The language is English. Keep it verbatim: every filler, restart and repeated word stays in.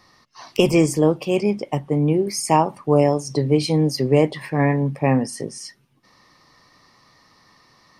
It is located at the New South Wales Division's Redfern premises.